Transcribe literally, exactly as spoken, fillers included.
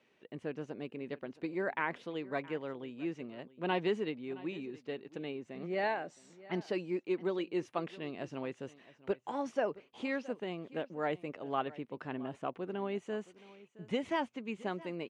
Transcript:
and so it doesn't make any difference. But you're actually regularly using it. When I visited you, we used it. It's amazing. Yes. And so you, it really is functioning as an oasis. But also, here's the thing that where I think a lot of people kind of mess up with an oasis. This has to be something that